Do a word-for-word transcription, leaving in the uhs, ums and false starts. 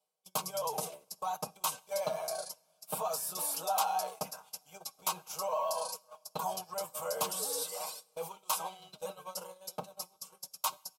Yo, back to that. Faz o slide, you pin drop, com reverse. Evolução da nova regra, da nova